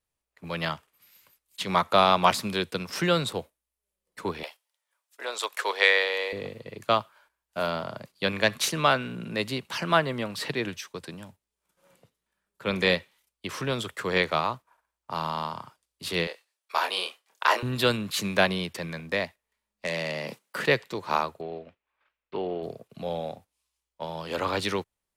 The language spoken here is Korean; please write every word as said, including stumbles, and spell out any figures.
그 뭐냐 지금 아까 말씀드렸던 훈련소 교회, 훈련소 교회가 어, 연간 칠만 내지 팔만여 명 세례를 주거든요. 그런데 이 훈련소 교회가 아, 이제 많이 안전 진단이 됐는데 에, 크랙도 가고 또 뭐 어, 여러 가지로